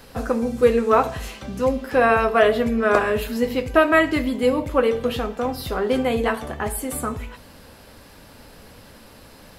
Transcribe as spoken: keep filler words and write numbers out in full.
comme vous pouvez le voir. Donc euh, voilà, j'aime, euh, je vous ai fait pas mal de vidéos pour les prochains temps sur les nail art assez simples.